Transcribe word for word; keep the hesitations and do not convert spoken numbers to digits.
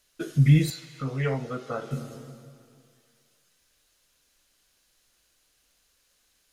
BIS rue André Pal